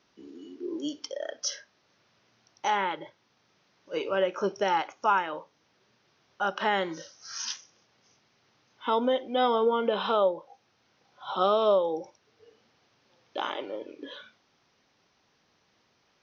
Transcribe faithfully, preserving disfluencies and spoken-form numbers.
delete that. Add. Wait, why did I click that? File. Append. Helmet? No, I wanted a hoe. Hoe. Diamond.